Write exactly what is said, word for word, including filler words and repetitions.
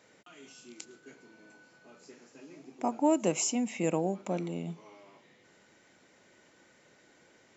погода в симферополе